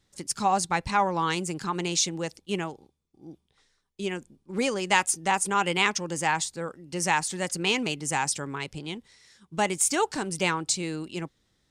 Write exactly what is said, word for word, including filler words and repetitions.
if it's caused by power lines in combination with, you know, you know, really that's that's not a natural disaster. Disaster that's a man-made disaster, in my opinion. But it still comes down to, you know,